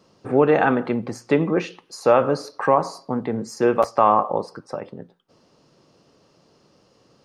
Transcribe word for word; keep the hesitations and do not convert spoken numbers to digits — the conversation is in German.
wurde er mit dem Distinguished Service Cross und dem Silver Star ausgezeichnet.